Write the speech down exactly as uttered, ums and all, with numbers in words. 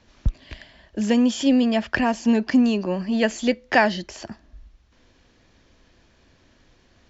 занеси меня в красную книгу если кажется